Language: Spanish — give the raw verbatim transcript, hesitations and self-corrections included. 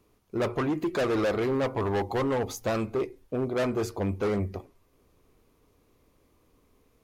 La política de la reina provocó no obstante un gran descontento.